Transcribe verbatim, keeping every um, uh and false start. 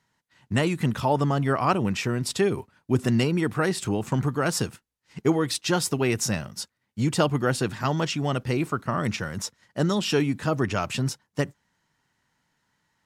Now you can call them on your auto insurance too with the Name Your Price tool from Progressive. It works just the way it sounds. You tell Progressive how much you want to pay for car insurance, and they'll show you coverage options that